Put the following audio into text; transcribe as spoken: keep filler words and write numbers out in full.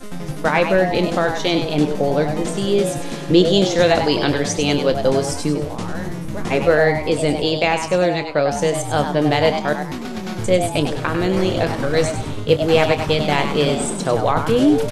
Freiberg infarction and Polar disease, making sure that we understand what those two are. Freiberg is an avascular necrosis of the metatarsus and commonly occurs if we have a kid that is toe walking